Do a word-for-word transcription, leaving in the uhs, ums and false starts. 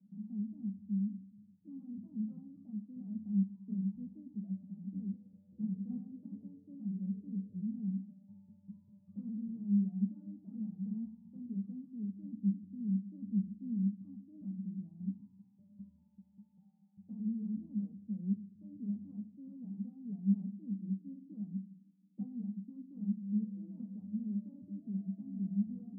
很好奇，那办公在资料上点出句子的长度，两端都勾出了个数值呢？再利用圆规在两端分别根据固底径、固底径画出两个圆，再利用墨斗锤分别画出两端圆的数值切线，当两切线与资料表面交接点相连接，